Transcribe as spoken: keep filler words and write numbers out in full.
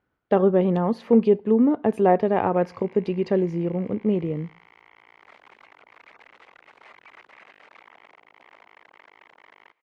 Darüber hinaus fungiert Blume als Leiter der Arbeitsgruppe Digitalisierung und Medien.